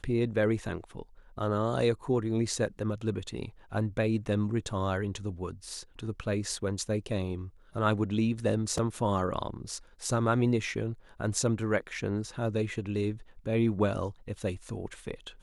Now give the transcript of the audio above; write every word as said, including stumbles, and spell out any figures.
appeared very thankful, and I accordingly set them at liberty, and bade them retire into the woods, to the place whence they came, and I would leave them some firearms, some ammunition, and some directions how they should live very well if they thought fit.